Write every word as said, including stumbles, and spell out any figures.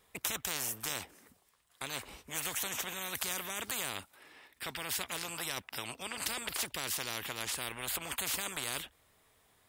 Kepez'de hani yüz doksan üç bin liralık yer vardı ya, kaparası alındı yaptım. Onun tam bitişik parseli arkadaşlar burası. Muhteşem bir yer.